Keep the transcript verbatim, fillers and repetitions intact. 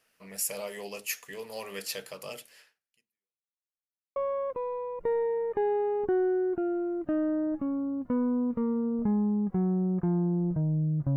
mesela yola çıkıyor Norveç'e kadar.